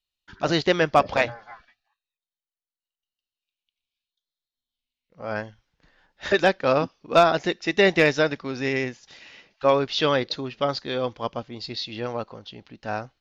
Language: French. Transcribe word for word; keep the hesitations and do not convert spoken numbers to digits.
Parce que j'étais même pas prêt. Ouais. D'accord. Bah, c'est- c'était intéressant de causer corruption et tout. Je pense qu'on ne pourra pas finir ce sujet. On va continuer plus tard.